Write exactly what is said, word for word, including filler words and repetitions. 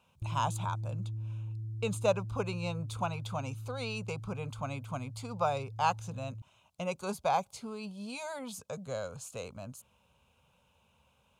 has happened. Instead of putting in twenty twenty-three, they put in twenty twenty-two by accident, and it goes back to a years ago statement.